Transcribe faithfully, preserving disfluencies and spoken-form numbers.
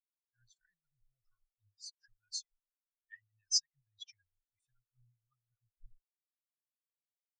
There is very little water in this traversal, and in our second day's journey we found only one little pool.